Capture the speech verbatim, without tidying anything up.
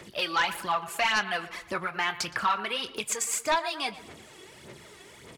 A lifelong fan of the romantic comedy, it's a stunning and